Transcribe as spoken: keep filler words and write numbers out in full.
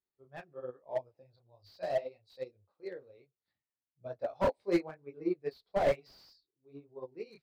remember all the things that we'll say and say them clearly. But uh, hopefully when we leave this place, we will leave